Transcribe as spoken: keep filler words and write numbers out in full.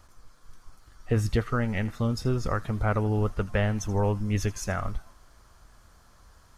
His differing influences are compatible with the band's world music sound.